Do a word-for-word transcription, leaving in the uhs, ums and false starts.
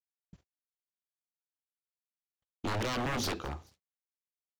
Игра музыка